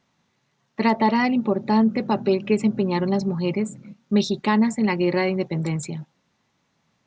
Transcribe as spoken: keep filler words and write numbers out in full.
Tratará del importante papel que desempeñaron las mujeres mexicanas en la Guerra de Independencia.